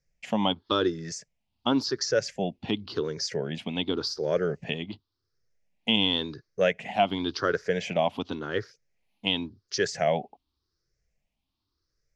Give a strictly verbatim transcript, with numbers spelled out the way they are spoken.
from my buddies, unsuccessful pig killing stories when they go to slaughter a pig and like having to try to finish it off with a knife, and just how